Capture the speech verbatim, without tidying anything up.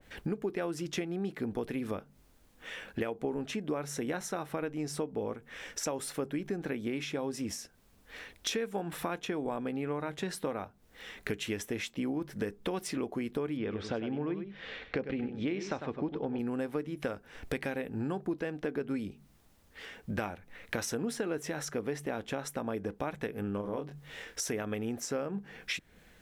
Nu puteau zice nimic împotrivă. Le-au poruncit doar să iasă afară din sobor, s-au sfătuit între ei și au zis: ce vom face oamenilor acestora? Căci este știut de toți locuitorii Ierusalimului că prin ei s-a făcut o minune vădită, pe care nu putem tăgădui. Dar, ca să nu se lățească vestea aceasta mai departe în norod, să-i amenințăm și